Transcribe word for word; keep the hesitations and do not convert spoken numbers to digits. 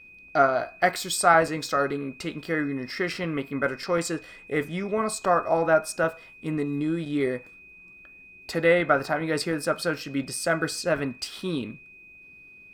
uh, exercising, starting taking care of your nutrition, making better choices. If you want to start all that stuff in the new year, today, by the time you guys hear this episode, should be December seventeenth.